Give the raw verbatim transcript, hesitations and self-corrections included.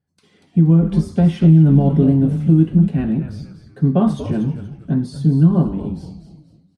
He worked especially in the modeling of fluid mechanics, combustion, and tsunamis.